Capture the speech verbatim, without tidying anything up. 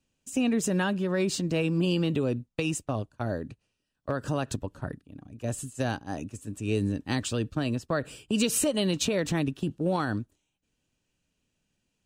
Sanders' Inauguration Day meme into a baseball card or a collectible card. You know, I guess it's, uh, I guess since he isn't actually playing a sport, he's just sitting in a chair trying to keep warm.